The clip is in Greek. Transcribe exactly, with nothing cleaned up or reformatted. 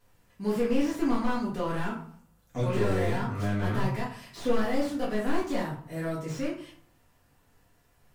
Μου θυμίζεις τη μαμά μου τώρα. Okay. Πολύ ωραία. Ναι, ναι. Ατάκα. Σου αρέσουν τα παιδάκια? Ερώτηση.